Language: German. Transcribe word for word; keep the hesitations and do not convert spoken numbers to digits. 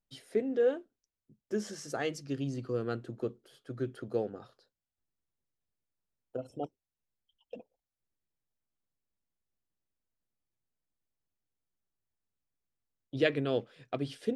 Ich finde, das ist das einzige Risiko, wenn man Too Good, Too Good To Go macht. Dass man, ja, genau. Aber ich finde